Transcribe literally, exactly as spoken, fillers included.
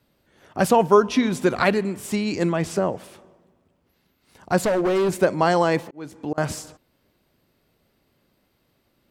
I saw virtues that I didn't see in myself. I saw ways that my life was blessed.